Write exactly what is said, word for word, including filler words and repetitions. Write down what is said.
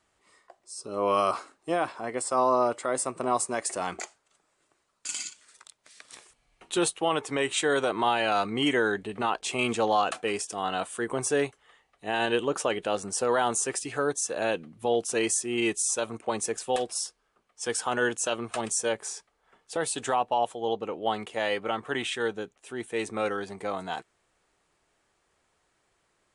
So, uh, yeah, I guess I'll uh, try something else next time. Just wanted to make sure that my uh, meter did not change a lot based on uh, frequency, and it looks like it doesn't. So around sixty hertz at volts A C, it's seven point six volts, six hundred, seven point six. Starts to drop off a little bit at one K, but I'm pretty sure that three-phase motor isn't going that.